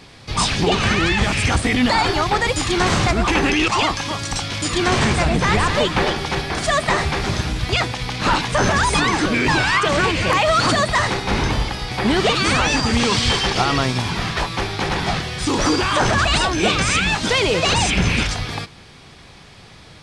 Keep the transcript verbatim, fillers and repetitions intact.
僕をイラつかせるな。台にお戻り。行きましたね。受けてみろ。行きましたね。三式翔さん。やっそこ解放翔さん。脱げ。受けてみろ。甘いな。そこだ。そこで。